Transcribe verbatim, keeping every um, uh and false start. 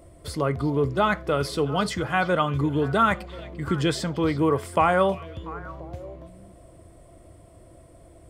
like Google Doc does. So once you have it on Google Doc, you could just simply go to File,